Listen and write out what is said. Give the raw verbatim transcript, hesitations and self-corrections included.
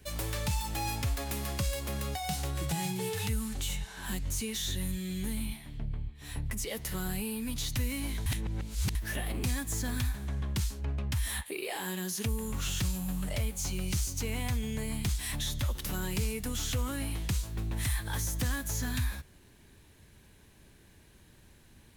Дай мне ключ от тишины, где твои мечты хранятся. Я разрушу эти стены, чтоб твоей душой остаться.